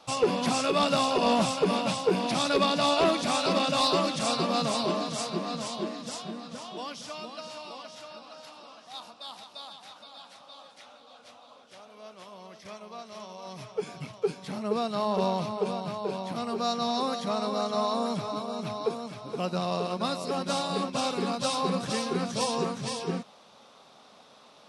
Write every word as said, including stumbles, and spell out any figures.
کربلا کربلا کربلا کربلا ماشاءالله کربلا کربلا کربلا کربلا قدم از قدم بر ندار خیره خور